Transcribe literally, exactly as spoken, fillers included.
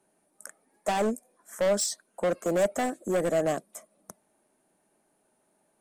Tall, fos, cortineta i agranat.